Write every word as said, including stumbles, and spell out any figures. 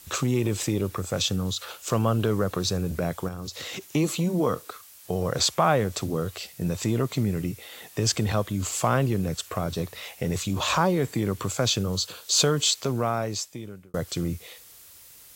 creative theater professionals from underrepresented backgrounds. If you work or aspire to work in the theater community, this can help you find your next project. And if you hire theater professionals, search the Rise Theater Directory